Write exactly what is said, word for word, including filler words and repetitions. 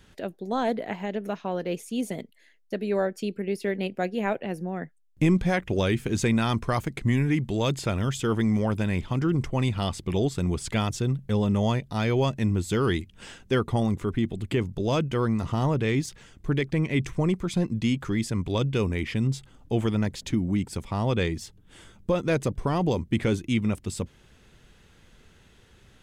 of blood ahead of the holiday season. W R T producer Nate Buggyhout has more. Impact Life is a nonprofit community blood center serving more than one hundred twenty hospitals in Wisconsin, Illinois, Iowa, and Missouri. They're calling for people to give blood during the holidays, predicting a twenty percent decrease in blood donations over the next two weeks of holidays. But that's a problem because even if the supply